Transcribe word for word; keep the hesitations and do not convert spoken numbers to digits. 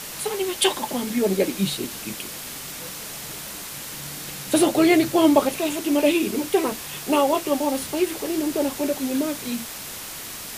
Sasa nimechoka kuambiwa nijaliishe hiki kitu. Sasa ukweli ni kwamba katika tafiti mada hii nimekutana na watu ambao wanasema hivi, kwa nini mtu anakwenda kwenye maji